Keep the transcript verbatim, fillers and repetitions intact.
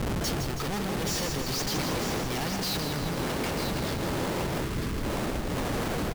Une grande ambassade de style colonial sur le